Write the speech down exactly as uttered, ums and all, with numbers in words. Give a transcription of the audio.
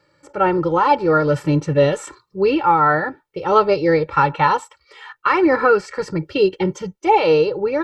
but I'm glad you are listening to this. We are the Elevate Your Eight podcast. I'm your host, Chris McPeak, and today we are